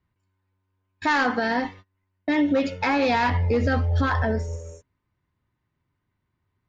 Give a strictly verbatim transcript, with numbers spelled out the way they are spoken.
However, Glen Ridge area is a part of